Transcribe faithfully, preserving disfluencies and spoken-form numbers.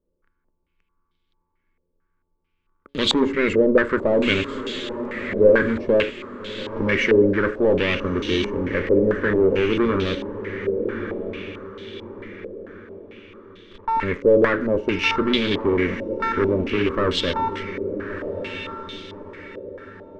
Once we finish one back for five minutes, go ahead and check to make sure we get a flow block indication by putting your finger over the inlet. And the flow block message should be indicated within three to five seconds.